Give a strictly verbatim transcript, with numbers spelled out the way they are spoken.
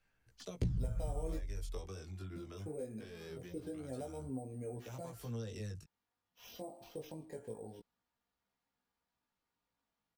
Stop. La parole. Jeg kan stoppe alt, det lyder med. Euh, soutenir l'amendement numéro cinq cent soixante-quatorze.